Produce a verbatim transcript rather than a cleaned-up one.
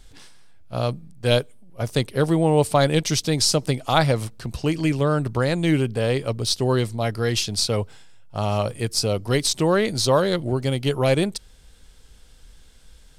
uh, that I think everyone will find interesting, something I have completely learned brand new today, of a story of migration. So uh, it's a great story. And Zaria, we're going to get right into it.